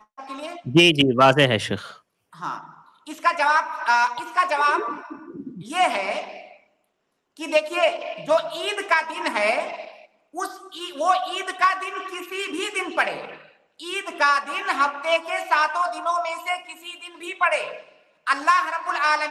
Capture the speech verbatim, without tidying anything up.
के लिए? जी जी वाज़ेह है शेख। हाँ, इसका जवाब आ, इसका जवाब ये है कि देखिए जो ईद का दिन है उस ई, वो ईद का दिन किसी भी दिन पड़े, ईद का दिन हफ्ते के सातों दिनों में से किसी दिन भी पड़े, अल्लाह रब्बुल आलमीन